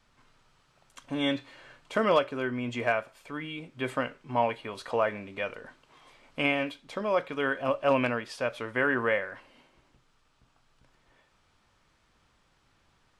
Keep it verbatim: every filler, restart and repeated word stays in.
And termolecular means you have three different molecules colliding together. And termolecular ele- elementary steps are very rare.